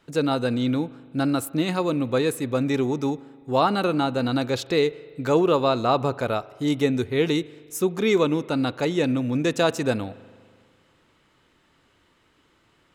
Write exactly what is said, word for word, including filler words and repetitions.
ರಾಜನಾದ ನೀನು ನನ್ನ ಸ್ನೇಹವನ್ನು ಬಯಸಿ ಬಂದಿರುವುದು ವಾನರನಾದ ನನಗಷ್ಟೇ ಗೌರವ ಲಾಭಕರ ಹೀಗೆಂದು ಹೇಳಿ ಸುಗ್ರೀವನು ತನ್ನ ಕೈಯನ್ನು ಮುಂದೆ ಚಾಚಿದನು.